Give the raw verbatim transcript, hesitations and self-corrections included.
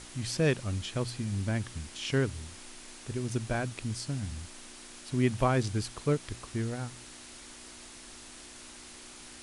You said on Chelsea Embankment, surely, that it was a bad concern, so we advised this clerk to clear out.